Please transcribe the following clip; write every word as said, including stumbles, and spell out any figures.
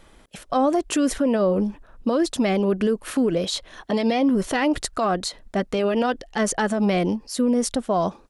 If all the truth were known, most men would look foolish, and the men who thanked God that they were not as other men, soonest of all.